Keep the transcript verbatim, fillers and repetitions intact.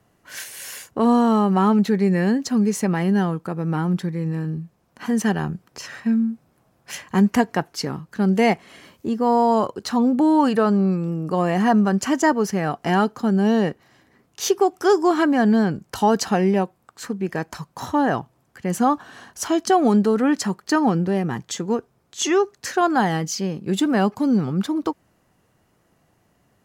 와, 마음 졸이는, 전기세 많이 나올까봐 마음 졸이는 한 사람. 참 안타깝죠. 그런데 이거 정보 이런 거에 한번 찾아보세요. 에어컨을 켜고 끄고 하면은 더 전력 소비가 더 커요. 그래서 설정 온도를 적정 온도에 맞추고 쭉 틀어놔야지. 요즘 에어컨은 엄청 똑